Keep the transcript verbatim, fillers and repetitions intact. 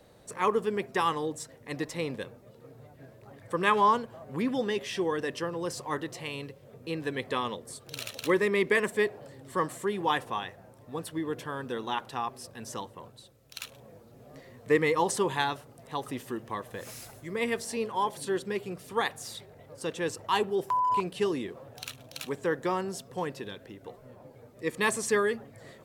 out of a McDonald's and detained them. From now on, we will make sure that journalists are detained in the McDonald's, where they may benefit from free Wi-Fi once we return their laptops and cell phones. They may also have healthy fruit parfaits. You may have seen officers making threats, such as, "I will f***ing kill you," with their guns pointed at people. If necessary,